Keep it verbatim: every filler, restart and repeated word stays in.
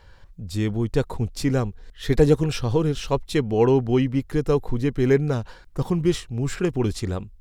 যে বইটা খুঁজছিলাম সেটা যখন শহরের সবচেয়ে বড় বই বিক্রেতাও খুঁজে পেলেন না, তখন বেশ মুষড়ে পড়েছিলাম।